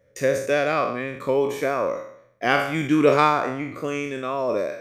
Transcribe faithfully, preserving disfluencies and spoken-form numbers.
Test that out, man. Cold shower. After you do the hot and you clean and all that.